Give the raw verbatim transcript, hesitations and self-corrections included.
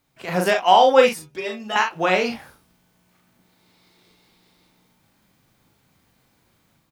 Has it always been that way?